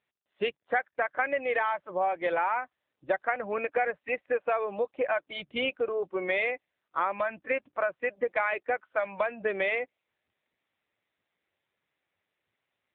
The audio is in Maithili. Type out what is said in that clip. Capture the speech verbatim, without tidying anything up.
शिक्षक तखन निराश भऽ गेलाह जखन हुनकर शिष्य सब मुख्य अतिथिक रूप में आमंत्रित प्रसिद्ध गायकक संबंध में